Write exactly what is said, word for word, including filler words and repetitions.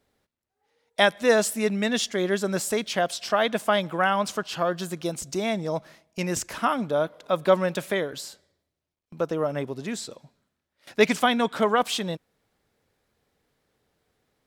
At this, the administrators and the satraps tried to find grounds for charges against Daniel in his conduct of government affairs, but they were unable to do so. They could find no corruption in